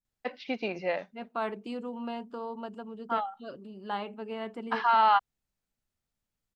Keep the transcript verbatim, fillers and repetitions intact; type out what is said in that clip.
अच्छी चीज है। मैं पढ़ती हूँ रूम में तो मतलब मुझे हाँ। थोड़ा लाइट वगैरह चली जाती हाँ